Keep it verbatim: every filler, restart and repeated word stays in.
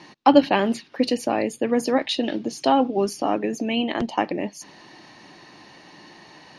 Other fans have criticized the resurrection of the "Star Wars" saga's main antagonist.